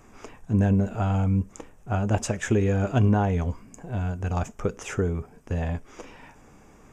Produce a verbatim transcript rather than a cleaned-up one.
and then um, uh, that's actually a, a nail uh, that I've put through there.